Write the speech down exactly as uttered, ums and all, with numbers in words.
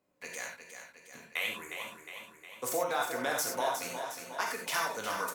Again, again, again, angry one. Before Doctor Mensa bought me, I could count the number of